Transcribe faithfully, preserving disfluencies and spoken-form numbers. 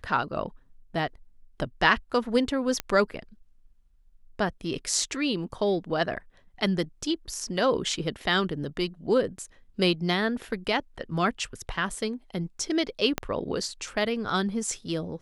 Chicago that the back of winter was broken. But the extreme cold weather and the deep snow she had found in the big woods made Nan forget that March was passing and timid April was treading on his heels.